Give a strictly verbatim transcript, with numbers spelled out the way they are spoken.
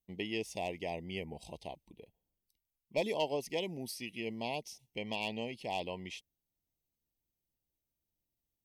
به سرگرمی مخاطب بوده. ولی آغازگر موسیقی متن به معنایی که الان میشه